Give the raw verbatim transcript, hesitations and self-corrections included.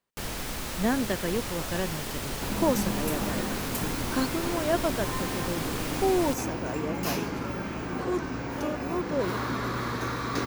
なんだかよくわからないけど、黄砂がやばい。花粉もやばかったけど、黄砂がやばい。ほっと喉